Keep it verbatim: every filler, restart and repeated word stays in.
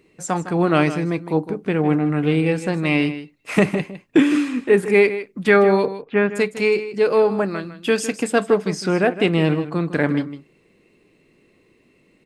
Aunque bueno, a veces me copio, pero bueno, no le digas a nadie. Es que yo, yo sé que, yo, oh, bueno, yo sé que esa profesora tiene algo contra mí.